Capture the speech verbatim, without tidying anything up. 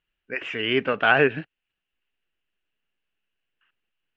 Sí, total.